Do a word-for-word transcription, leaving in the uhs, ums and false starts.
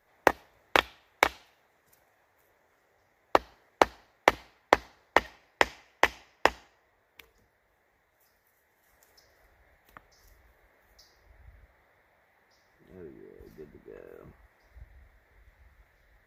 Oh yeah, good to go.